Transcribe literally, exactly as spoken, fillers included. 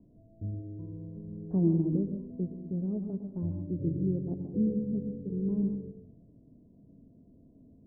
پیامدش اضطراب و فرسودگیه و این حس که من